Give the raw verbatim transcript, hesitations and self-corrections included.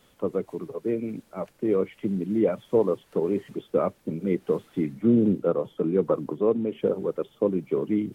تذکر هفته آشتی ملی هر سال از تاریخ بیست و هفتم می تا سی جون در استرالیا برگزار میشه و در سال جاری